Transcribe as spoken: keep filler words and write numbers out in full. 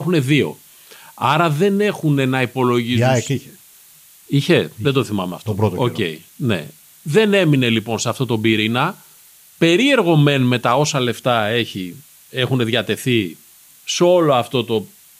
έχουν δύο. Άρα δεν έχουν να υπολογίζουν. Η ΑΕΚ είχε. Είχε, είχε. Δεν το θυμάμαι αυτό. Το πρώτο okay. Ναι. Δεν έμεινε λοιπόν σε αυτό τον πυρήνα. Περίεργο μεν με τα όσα λεφτά έχει, έχουν διατεθεί σε όλο αυτό το